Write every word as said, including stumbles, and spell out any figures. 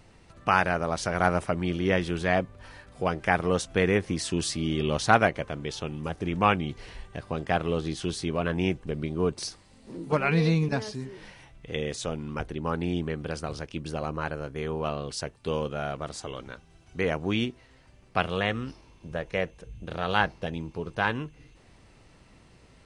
pare de la Sagrada Família, Josep, Juan Carlos Pérez i Susi Losada, que també són matrimoni. Eh, Juan Carlos i Susi, bona nit, benvinguts. Bona nit, Ignasi. Eh, són matrimoni i membres dels equips de la Mare de Déu al sector de Barcelona. Bé, avui parlem d'aquest relat tan important